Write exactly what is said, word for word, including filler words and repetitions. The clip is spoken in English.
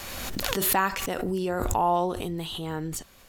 the fact that we are all in the hands